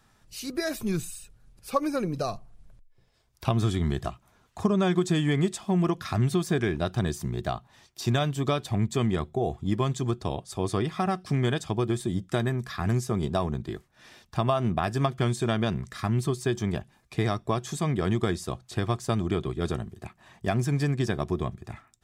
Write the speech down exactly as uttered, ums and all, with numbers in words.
씨비에스 뉴스 서민선입니다. 다음 소식입니다. 코로나십구 재유행이 처음으로 감소세를 나타냈습니다. 지난주가 정점이었고 이번 주부터 서서히 하락 국면에 접어들 수 있다는 가능성이 나오는데요. 다만 마지막 변수라면 감소세 중에 개학과 추석 연휴가 있어 재확산 우려도 여전합니다. 양승진 기자가 보도합니다.